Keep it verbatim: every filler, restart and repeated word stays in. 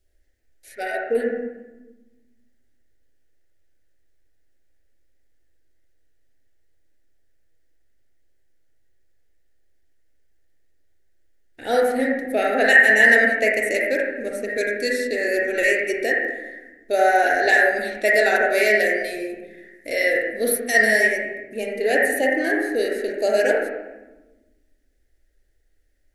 فكل اه فهمت. فلا انا انا محتاجه اسافر، ما سافرتش الولايات جدا، فلا محتاجه العربيه لاني آه، بص انا يعني دلوقتي ساكنه في في القاهره.